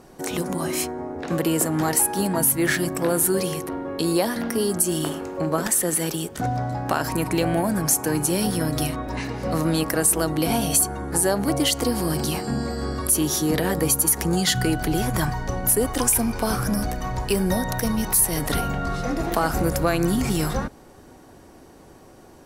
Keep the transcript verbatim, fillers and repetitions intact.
Любовь бризом морским освежит лазурит, яркой идеей вас озарит. Пахнет лимоном студия йоги. Вмиг расслабляясь, забудешь тревоги. Тихие радости с книжкой и пледом цитрусом пахнут и нотками цедры. Пахнут ванилью